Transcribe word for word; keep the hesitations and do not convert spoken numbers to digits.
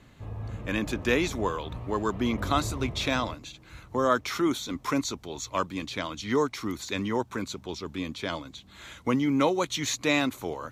And in today's world, where we're being constantly challenged, where our truths and principles are being challenged, your truths and your principles are being challenged, when you know what you stand for,